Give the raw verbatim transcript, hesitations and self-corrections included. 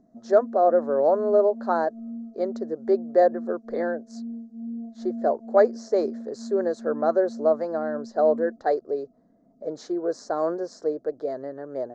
jump out of her own little cot into the big bed of her parents. She felt quite safe as soon as her mother's loving arms held her tightly, and she was sound asleep again in a minute.